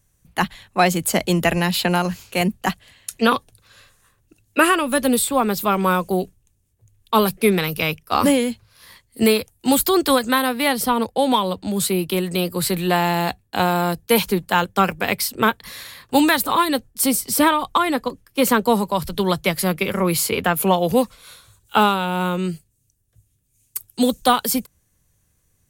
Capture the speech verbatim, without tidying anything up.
vai sitten se international-kenttä? No, mähän on vetänyt Suomessa varmaan joku alle kymmenen keikkaa. Niin. Niin musta tuntuu, että mä en ole vielä saanut omalla musiikilla niin kuin sille äh, tehty täällä tarpeeksi. Mä, mun mielestä aina, siis sehän on aina kesän kohokohta tulla, tiedätkö, jokin ruissiin tai flowhu. Ähm, mutta sit